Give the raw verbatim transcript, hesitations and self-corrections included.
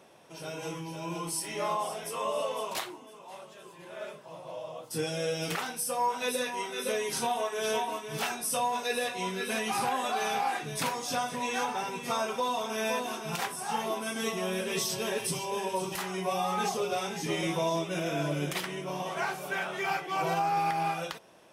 من سائل این میخانه من سائل این میخانه تو شمعی و من پروانه از جام می عشق تو دیوانه شدن دیوانه دیوانه